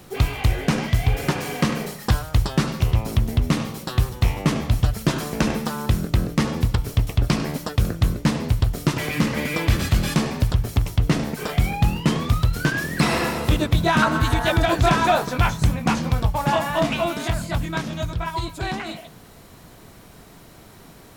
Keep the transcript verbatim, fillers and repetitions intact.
Depuis gare au dix-huitième boulevard, je marche sous les marches comme un enfant là. Oh oh oh, je suis du match, je ne veux pas rentrer.